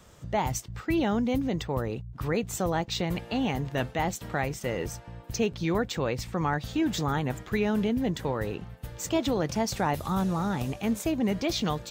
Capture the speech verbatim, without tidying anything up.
Best pre-owned inventory, great selection, and the best prices. Take your choice from our huge line of pre-owned inventory. Schedule a test drive online and save an additional